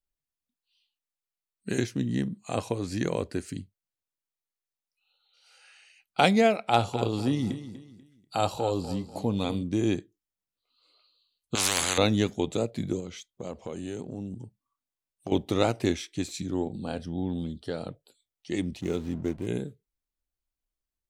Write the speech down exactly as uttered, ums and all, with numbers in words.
بهش میگیم اخاذی عاطفی. اگر اخاذی اخاذی کننده ظاهراً یه قدرتی داشت، بر پایه اون قدرتش کسی رو مجبور میکرد که امتیازی بده،